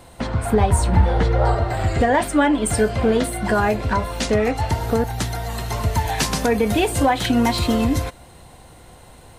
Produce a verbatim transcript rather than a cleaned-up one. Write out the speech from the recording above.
slice remove. The last one is replace guard after. For the dishwashing machine,